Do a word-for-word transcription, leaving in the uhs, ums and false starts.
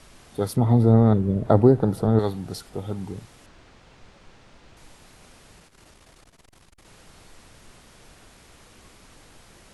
كنت اسمعهم زمان يعني. ابويا كان بيسمعني غصب بس كنت بحبه يعني.